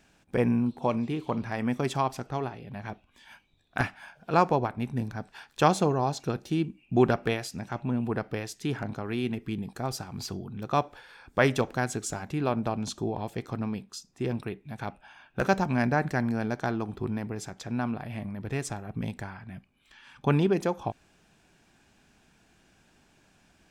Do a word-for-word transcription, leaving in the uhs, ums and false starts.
เป็นคนที่คนไทยไม่ค่อยชอบสักเท่าไหร่นะครับอ่ะเล่าประวัตินิดนึงครับจอร์จ โซรอสเกิดที่บูดาเปสต์นะครับเมืองบูดาเปสต์ที่ฮังการีในปีหนึ่งพันเก้าร้อยสามสิบแล้วก็ไปจบการศึกษาที่ London School of Economics ที่อังกฤษนะครับแล้วก็ทำงานด้านการเงินและการลงทุนในบริษัทชั้นนำหลายแห่งในประเทศสหรัฐอเมริกานะคนนี้เป็นเจ้าของ